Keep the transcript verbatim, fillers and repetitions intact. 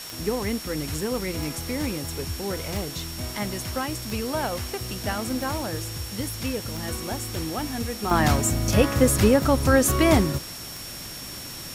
You're in for an exhilarating experience with Ford Edge and is priced below fifty thousand dollars. This vehicle has less than one hundred miles. Take this vehicle for a spin.